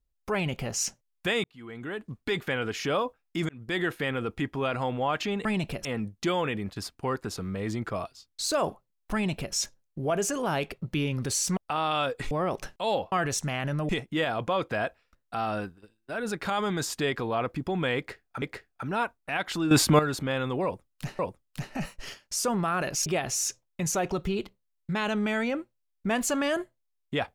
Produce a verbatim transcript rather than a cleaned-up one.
Brainicus. Thank you, Ingrid. Big fan of the show. Even bigger fan of the people at home watching Brainicus and donating to support this amazing cause. So, Brainicus, what is it like being the smart uh, world? Oh, smartest man in the world? Yeah, about that. Uh, that is a common mistake a lot of people make. I'm not actually the smartest man in the world. world. So modest. Yes, Encyclopedia, Madam Merriam, Mensa Man? Yeah,